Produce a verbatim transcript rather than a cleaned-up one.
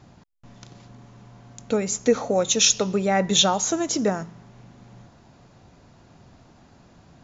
То есть ты хочешь, чтобы я обижался на тебя?